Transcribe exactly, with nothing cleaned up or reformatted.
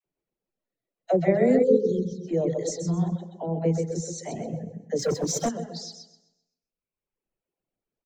A variable length field is not always the same as physical size.